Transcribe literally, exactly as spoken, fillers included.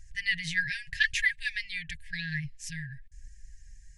Then it is your own countrywomen you decry, sir.